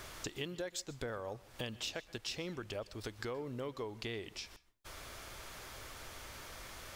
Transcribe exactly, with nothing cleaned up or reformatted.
To index the barrel and check the chamber depth with a go, no-go gauge.